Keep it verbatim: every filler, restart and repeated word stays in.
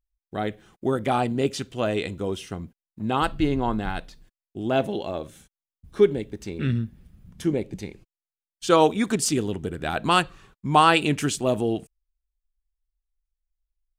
right? Where a guy makes a play and goes from not being on that level of could make the team mm-hmm. to make the team. So you could see a little bit of that. My my interest level